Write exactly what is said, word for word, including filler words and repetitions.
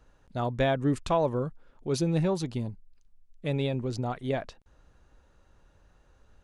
Now Bad Rufe Tolliver was in the hills again, and the end was not yet.